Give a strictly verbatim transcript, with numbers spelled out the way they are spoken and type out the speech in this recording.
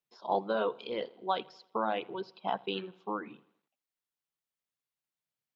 although it, like Sprite, was caffeine-free.